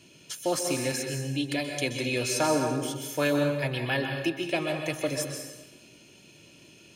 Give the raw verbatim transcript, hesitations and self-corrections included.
Fósiles indican que "Dryosaurus" fue un animal típicamente forestal.